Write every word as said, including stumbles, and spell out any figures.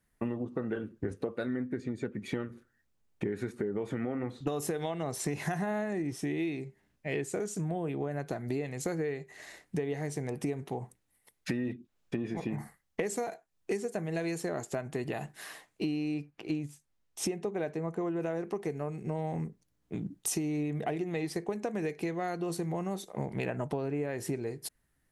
no me gustan de él, es totalmente ciencia ficción, que es este doce monos. Doce monos, sí. Ay, sí. Esa es muy buena también. Esa es de, de viajes en el tiempo. Sí, sí, sí, sí. Esa, esa también la vi hace bastante ya. Y, y siento que la tengo que volver a ver porque no, no. Si alguien me dice, cuéntame de qué va doce monos, oh, mira, no podría decirle.